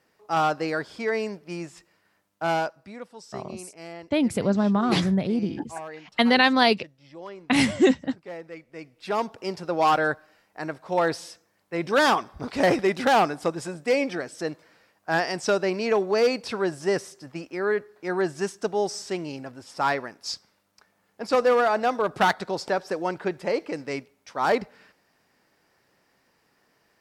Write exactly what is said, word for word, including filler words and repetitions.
Uh, they are hearing these uh, beautiful singing. And thanks. It was my mom's in the eighties. And then I'm like, join okay, they, they jump into the water, and of course they drown. Okay, they drown. And so this is dangerous. And uh, and so they need a way to resist the ir- irresistible singing of the sirens. And so there were a number of practical steps that one could take, and they tried.